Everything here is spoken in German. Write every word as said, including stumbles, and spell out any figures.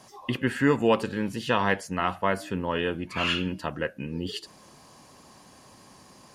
Ich befürworte den Sicherheitsnachweis für neue Vitamintabletten nicht.